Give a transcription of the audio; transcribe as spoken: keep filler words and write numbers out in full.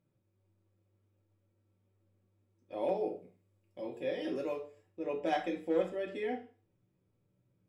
Oh, okay. A little little back and forth right here.